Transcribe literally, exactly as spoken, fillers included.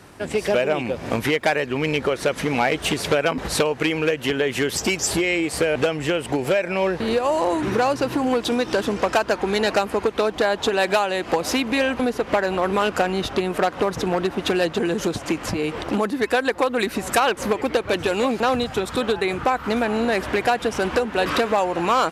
Sperăm în fiecare duminică o să fim aici și sperăm să oprim legile justiției, să dăm jos guvernul. Eu vreau să fiu mulțumită și împăcată cu mine că am făcut tot ceea ce legal e posibil. Mi se pare normal ca niște infractori să modifice legile justiției. Modificările codului fiscal făcute pe genunchi, n-au niciun studiu de impact, nimeni nu ne-a explicat ce se întâmplă, ce va urma.